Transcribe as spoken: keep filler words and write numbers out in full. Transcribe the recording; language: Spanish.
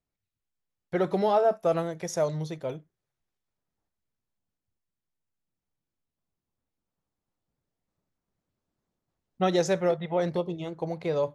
Pero ¿cómo adaptaron a que sea un musical? No, ya sé, pero tipo, en tu opinión, ¿cómo quedó?